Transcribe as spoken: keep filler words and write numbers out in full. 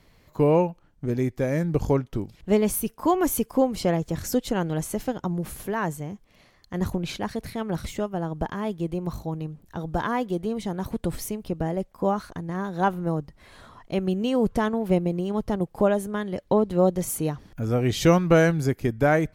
קור ולהיטען בכל טוב. ולסיכום הסיכום של ההתייחסות שלנו לספר המופלא הזה, אנחנו נשלח אתכם לחשוב על ארבעה היגדים אחרונים. ארבעה היגדים שאנחנו תופסים כבעלי כוח הנאה רב מאוד. הם הניעו אותנו והם מניעים אותנו כל הזמן לעוד ועוד עשייה. אז הראשון בהם זה כדאי